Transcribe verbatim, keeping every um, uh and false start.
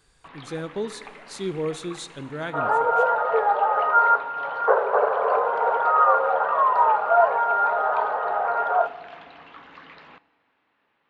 Examples: seahorses and dragonfish.